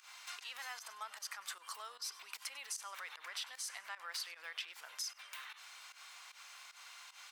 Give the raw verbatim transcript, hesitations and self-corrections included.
Even as the month has come to a close, we continue to celebrate the richness and diversity of their achievements.